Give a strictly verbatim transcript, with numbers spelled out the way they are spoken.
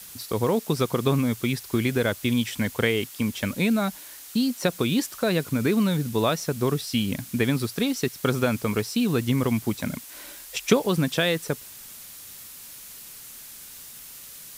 того року закордонною поїздкою лідера Північної Кореї Кім Чен Іна. І ця поїздка, як не дивно, відбулася до Росії, де він зустрівся з президентом Росії Владимиром Путіним. Що означає ця